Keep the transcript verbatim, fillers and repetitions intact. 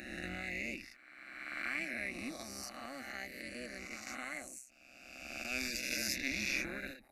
I heard you almost all had it even to Kyle's. I was just being short.